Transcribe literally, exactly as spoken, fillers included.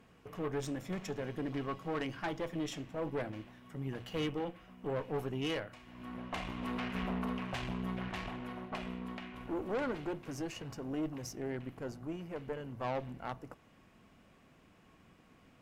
recorders in the future that are going to be recording high-definition programming from either cable or over the air. We're in a good position to lead in this area because we have been involved in optical